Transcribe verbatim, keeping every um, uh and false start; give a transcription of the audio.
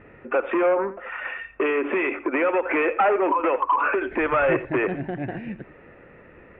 Eh, sí, digamos que algo conozco el tema este.